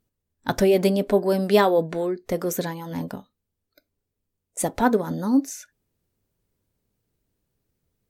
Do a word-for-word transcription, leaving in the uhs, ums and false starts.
a to jedynie pogłębiało ból tego zranionego. Zapadła noc